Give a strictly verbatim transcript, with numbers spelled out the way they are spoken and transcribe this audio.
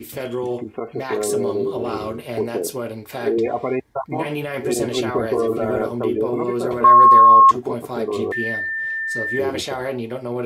federal maximum allowed, and that's what, in fact, ninety-nine percent of shower heads, if you go to Home Depot, Lowe's, or whatever, they're all two point five G P M. So if you have a shower head and you don't know what